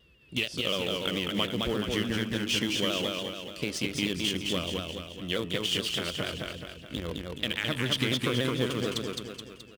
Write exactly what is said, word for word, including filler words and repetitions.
Yes, yes, so, I mean, I mean Michael Porter Junior didn't shoot well, K C P didn't shoot well, and Jokic just kind of had, you know, an average game for him, which was